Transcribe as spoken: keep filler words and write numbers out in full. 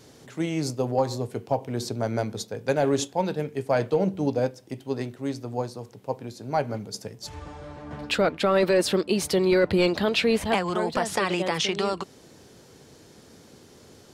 increase the voices of your populists in my member state. Then I responded to him, if I don't do that, it will increase the voice of the populists in my member states. Truck drivers from Eastern European countries have Europa szállítási dolgozók